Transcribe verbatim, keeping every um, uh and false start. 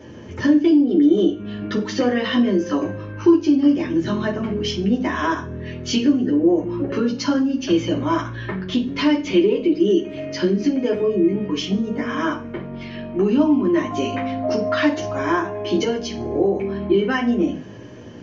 선생님이 독서를 하면서 후진을 양성하던 곳입니다. 지금도 불천이 제세와 기타 제례들이 전승되고 있는 곳입니다. 무형문화재 국화주가 빚어지고 일반인의